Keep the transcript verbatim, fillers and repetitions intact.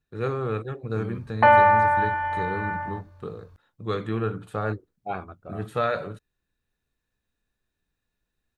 غير غير مدربين امم تانيين زي هانز فليك، يورجن كلوب، آه، جوارديولا اللي بتفعل فاهمك اللي اه. بتفعل